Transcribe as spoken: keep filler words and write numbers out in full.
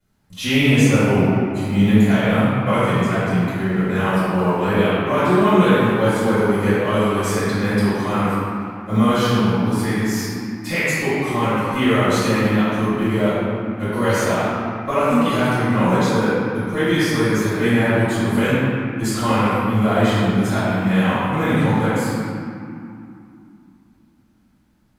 genius level communicator, both in his acting career, but now as a world leader. But I do wonder in the West whether we get overly sentimental, kind of emotional. We see this textbook kind of hero standing up to a bigger aggressor. But I think you have to acknowledge that the previous leaders have been able to prevent this kind of invasion that's happening now. Not any complex